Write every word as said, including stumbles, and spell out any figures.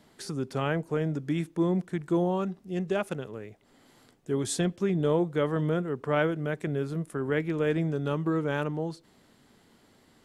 of the time claimed the beef boom could go on indefinitely. There was simply no government or private mechanism for regulating the number of animals